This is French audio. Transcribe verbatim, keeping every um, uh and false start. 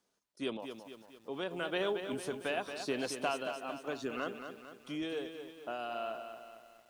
tu es mort. Au Bernabéu, il fait peur, c'est un stade impressionnant. Tu es... Euh,